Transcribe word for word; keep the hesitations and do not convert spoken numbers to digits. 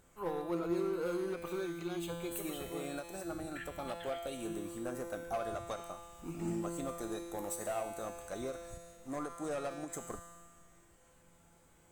No, bueno, había una persona de vigilancia. ¿Qué, qué sí, en las tres de la mañana le tocan la puerta y el de vigilancia abre la puerta. Uh-huh. Me imagino que conocerá un tema, porque ayer no le pude hablar mucho porque